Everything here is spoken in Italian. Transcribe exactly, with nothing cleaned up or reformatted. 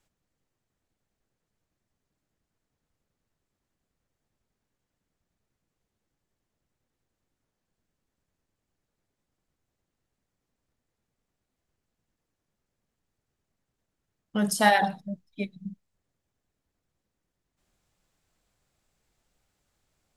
Ma certo, sì.